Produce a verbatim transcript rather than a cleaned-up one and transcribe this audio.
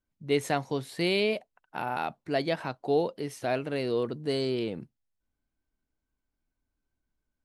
De San José a Playa Jacó está alrededor de